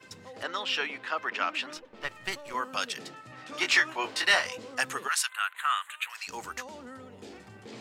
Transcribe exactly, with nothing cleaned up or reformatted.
and they'll show you coverage options that fit your budget. Get your quote today at Progressive dot com to join the over